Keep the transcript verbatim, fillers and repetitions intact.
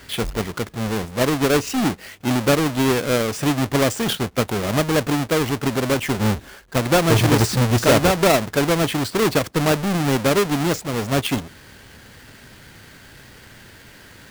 сейчас скажу, как это называлось, «Дороги России» или «Дороги э, средней полосы», что-то такое, она была принята уже при Горбачеве. Mm. Когда, начали, когда, да, когда начали строить автомобильные дороги местного значения.